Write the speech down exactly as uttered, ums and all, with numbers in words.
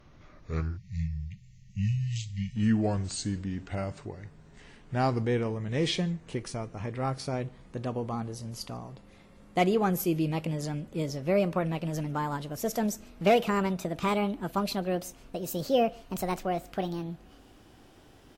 and, and use the E one C B pathway. Now the beta elimination kicks out the hydroxide, the double bond is installed. That E one C B mechanism is a very important mechanism in biological systems, very common to the pattern of functional groups that you see here, and so that's worth putting in